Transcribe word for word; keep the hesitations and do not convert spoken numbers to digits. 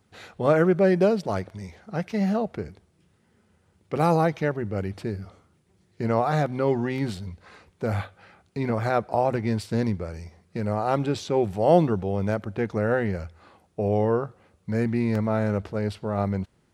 Well, everybody does like me. I can't help it. But I like everybody too. You know, I have no reason to, you know, have aught against anybody. You know, I'm just so vulnerable in that particular area. Or maybe am I in a place where I'm in